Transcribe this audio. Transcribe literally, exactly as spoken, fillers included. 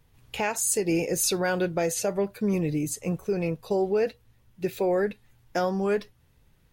Cass City is surrounded by several communities including Colwood, Deford, Elmwood.